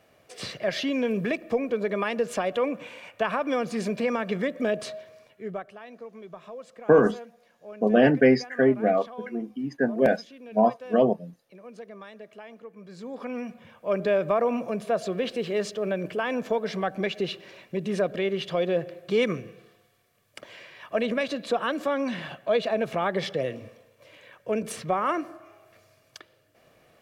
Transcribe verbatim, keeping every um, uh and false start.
erschienenen Blickpunkt, unsere Gemeindezeitung, da haben wir uns diesem Thema gewidmet, über Kleingruppen, über Hauskreise. First, the land-based trade route between East and West lost relevance. In unserer Gemeinde Kleingruppen besuchen und äh, warum uns das so wichtig ist. Und einen kleinen Vorgeschmack möchte ich mit dieser Predigt heute geben. Und ich möchte zu Anfang euch eine Frage stellen. Und zwar,